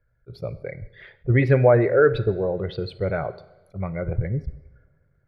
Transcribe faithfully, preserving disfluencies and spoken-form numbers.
of something. The reason why the herbs of the world are so spread out, among other things,